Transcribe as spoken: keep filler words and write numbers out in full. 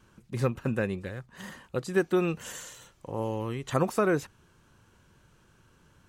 이런 판단인가요? 어찌됐든 어, 이 잔혹사를